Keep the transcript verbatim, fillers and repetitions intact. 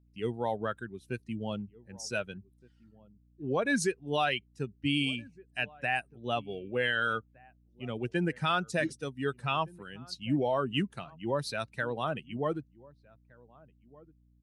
The overall record was fifty-one and seven. What is it like to be at that level where, you know, within the context of your conference, you are UConn, you are South Carolina, you are the